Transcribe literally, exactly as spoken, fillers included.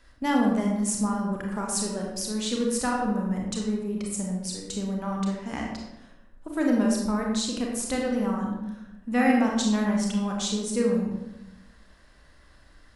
Now and then a smile would cross her lips, or she would stop a moment to reread a sentence or two and nod her head. But for the most part, she kept steadily on, very much in earnest in what she was doing.